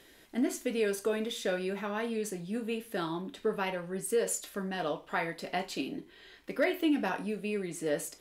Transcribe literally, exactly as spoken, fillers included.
And this video is going to show you how I use a U V film to provide a resist for metal prior to etching. The great thing about U V resist